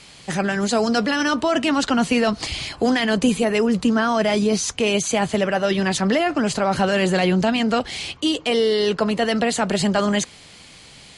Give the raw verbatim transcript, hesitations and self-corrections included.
Dejarlo en un segundo plano porque hemos conocido una noticia de última hora y es que se ha celebrado hoy una asamblea con los trabajadores del ayuntamiento y el comité de empresa ha presentado un